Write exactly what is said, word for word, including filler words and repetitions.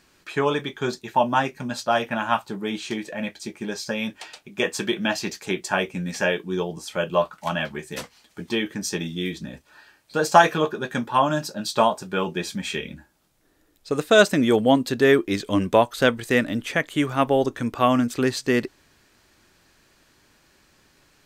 purely because if I make a mistake and I have to reshoot any particular scene, it gets a bit messy to keep taking this out with all the thread lock on everything. But do consider using it. So let's take a look at the components and start to build this machine. So the first thing you'll want to do is unbox everything and check you have all the components listed.